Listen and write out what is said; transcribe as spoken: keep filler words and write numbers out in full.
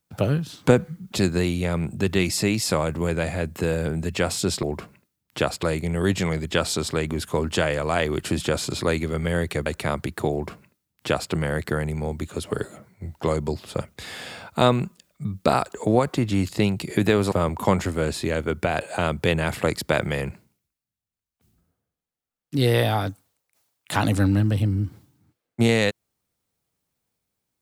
suppose. But to the um, the D C side where they had the the Justice League, Just League, and originally the Justice League was called J L A, which was Justice League of America. They can't be called Just America anymore because we're global. So, um, but what did you think? There was um, controversy over Bat, uh, Ben Affleck's Batman. Yeah, I can't even remember him. Yeah.